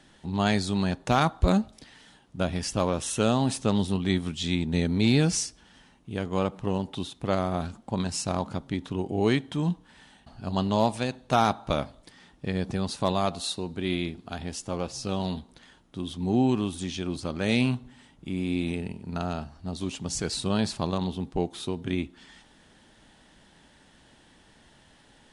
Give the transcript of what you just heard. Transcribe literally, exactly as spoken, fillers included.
Mais uma etapa da restauração. Estamos no livro de Neemias e agora prontos para começar o capítulo oito. É uma nova etapa. É, temos falado sobre a restauração dos muros de Jerusalém e na, nas últimas sessões falamos um pouco sobre